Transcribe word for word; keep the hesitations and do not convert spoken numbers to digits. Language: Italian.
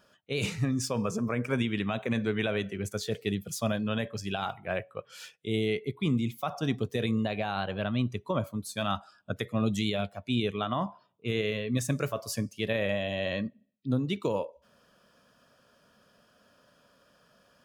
e insomma sembra incredibile, ma anche nel duemilaventi questa cerchia di persone non è così larga, ecco, e, e quindi il fatto di poter indagare veramente come funziona la tecnologia, capirla, no? E mi ha sempre fatto sentire, non dico